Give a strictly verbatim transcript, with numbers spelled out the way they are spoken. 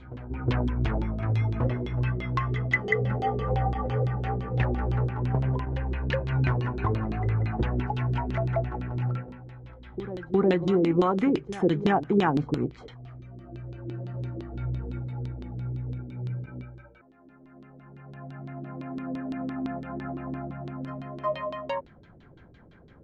Uređuje i vodi Srđa Janković.